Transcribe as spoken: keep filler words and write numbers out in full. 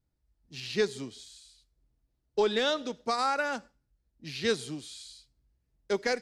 Jesus. Olhando para Jesus. Eu quero